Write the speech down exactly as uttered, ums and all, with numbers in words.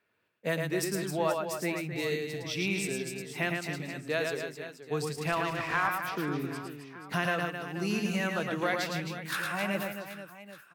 And this is what Satan did to Jesus, to tempt him in the desert, was to tell him half-truths, kind of lead him a direction he kind of